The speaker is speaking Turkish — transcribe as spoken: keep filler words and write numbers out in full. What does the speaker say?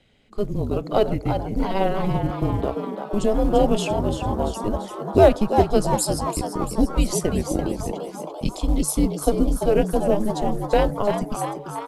kadın olarak adlediğinde herhangi bir konuda hocanın daha başarılı olmasıyla bu erkekler hazımsızlık bir sebebi. İkincisi kadın para kazanacak. Ben artık